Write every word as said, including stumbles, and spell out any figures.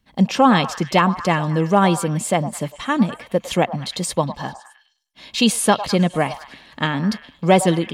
and tried to damp down the rising sense of panic that threatened to swamp her. She sucked in a breath and, resolutely